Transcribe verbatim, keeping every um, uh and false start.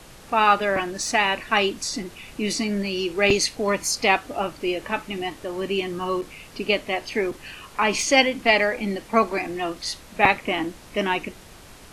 father on the sad heights and using the raised fourth step of the accompaniment, the Lydian mode, to get that through. I said it better in the program notes back then than I could